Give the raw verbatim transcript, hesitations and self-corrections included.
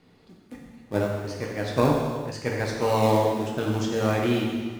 Bueno, eskerrik asko, eskerrik asko Euskal Museoari